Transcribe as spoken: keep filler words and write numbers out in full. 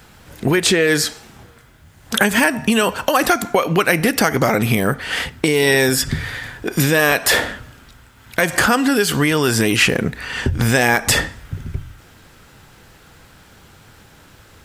which is I've had, you know, oh, I talked, what, what I did talk about in here is that I've come to this realization that